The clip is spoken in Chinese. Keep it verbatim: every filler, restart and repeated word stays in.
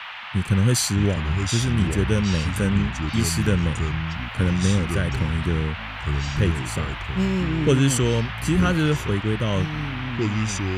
你可能会失望，就是你觉得美跟医师的美可能没有在同一个配置上，嗯，或者是说，其实它就是回归到，或者是说。